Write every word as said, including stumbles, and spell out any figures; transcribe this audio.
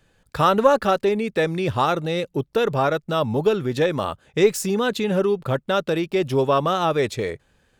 ખાનવા ખાતેની તેમની હારને ઉત્તર ભારતના મુઘલ વિજયમાં એક સીમાચિહ્નરૂપ ઘટના તરીકે જોવામાં આવે છે.